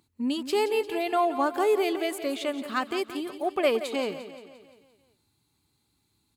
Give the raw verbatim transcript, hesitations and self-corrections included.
નીચેની ટ્રેનો Waghai railway station ખાતેથી ઉપડે છે.